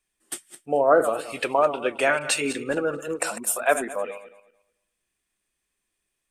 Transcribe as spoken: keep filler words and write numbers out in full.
Moreover, he demanded a guaranteed minimum income for everybody.